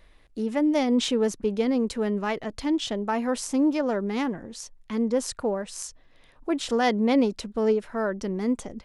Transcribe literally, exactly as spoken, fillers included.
Even then she was beginning to invite attention by her singular manners and discourse, which led many to believe her demented.